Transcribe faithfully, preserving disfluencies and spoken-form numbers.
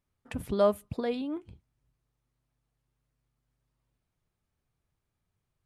of love playing?